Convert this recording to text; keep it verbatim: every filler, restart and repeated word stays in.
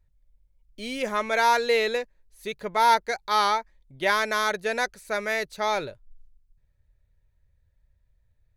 ई हमरा लेल सिखबाक आ ज्ञानार्जनक समय छल।